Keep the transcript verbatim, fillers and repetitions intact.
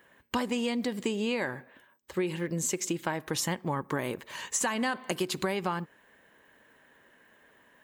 By the end of the year, three hundred sixty-five percent more brave. Sign up at Get Your Brave On.